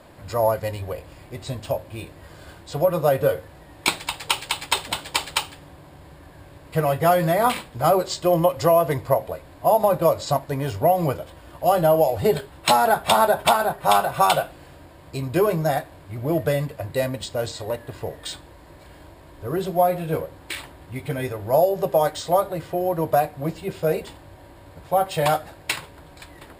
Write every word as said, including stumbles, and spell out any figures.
drive anywhere. It's in top gear. So what do they do? Can I go now? No, it's still not driving properly. Oh my God, something is wrong with it. I know, I'll hit harder, harder, harder, harder, harder. In doing that, you will bend and damage those selector forks. There is a way to do it. You can either roll the bike slightly forward or back with your feet, the clutch out,